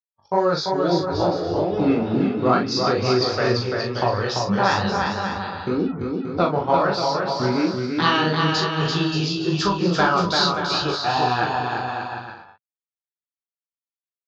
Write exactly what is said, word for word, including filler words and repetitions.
Horace Walpole mm-hmm. writes to his friend, friend Horace Mann. Mm-hmm. Thomas Horace, mm-hmm. and, and he's talking about uh,